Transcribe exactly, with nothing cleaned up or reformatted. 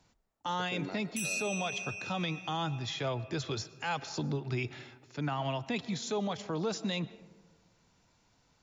Ein, thank you so much for coming on the show. This was absolutely phenomenal. Thank you so much for listening.